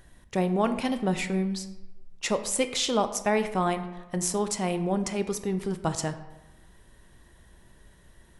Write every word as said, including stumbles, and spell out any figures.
Drain one can of mushrooms, chop six shallots very fine and sauté in one tablespoonful of butter.